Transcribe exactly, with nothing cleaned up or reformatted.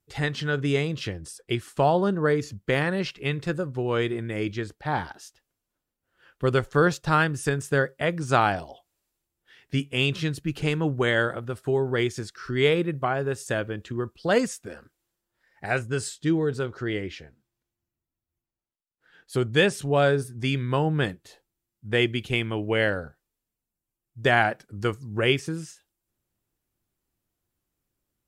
Tension of the Ancients, a fallen race banished into the void in ages past. For the first time since their exile, the ancients became aware of the four races created by the seven to replace them as the stewards of creation. So this was the moment they became aware that the races